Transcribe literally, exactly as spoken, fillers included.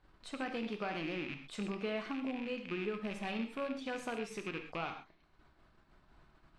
추가된 기관에는 중국의 항공 및 물류 회사인 프론티어 서비스 그룹과